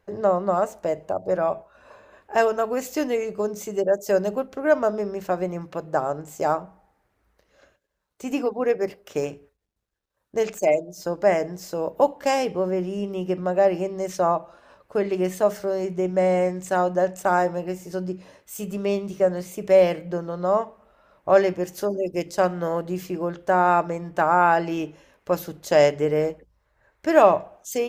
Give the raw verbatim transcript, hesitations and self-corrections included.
No, no, aspetta, però è una questione di considerazione. Quel programma a me mi fa venire un po' d'ansia. Ti dico pure perché. Nel senso, penso, ok, poverini che magari, che ne so, quelli che soffrono di demenza o d'Alzheimer, che si, so di- si dimenticano e si perdono, no? O le persone che hanno difficoltà mentali, può succedere. Però se